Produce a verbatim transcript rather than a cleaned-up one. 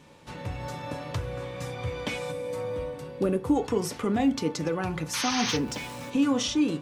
When a corporal's promoted to the rank of sergeant, he or she